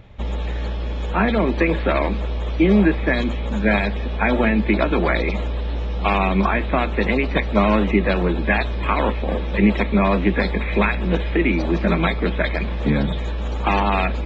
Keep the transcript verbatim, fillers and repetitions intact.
I don't think so, in the sense that I went the other way. Um, I thought that any technology that was that powerful, any technology that could flatten the city within a microsecond, yes. uh,